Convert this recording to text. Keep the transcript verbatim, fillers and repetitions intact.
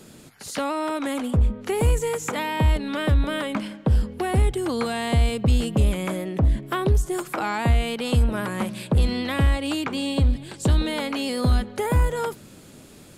So many things inside my mind. Where do I begin? I'm still fighting my inner redeem. So many what that of